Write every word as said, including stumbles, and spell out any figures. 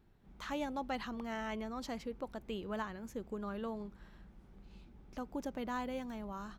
ถ้ายังต้องไปทำงานยังต้องใช้ชีวิตปกติเวลาอ่านหนังสือกูน้อยลงแล้วกูจะไปได้ได้ยังไงวะ